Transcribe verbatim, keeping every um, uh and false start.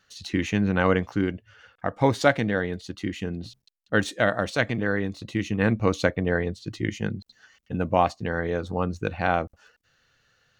institutions, and I would include our post-secondary institutions, or our secondary institution and post-secondary institutions in the Boston area as ones that have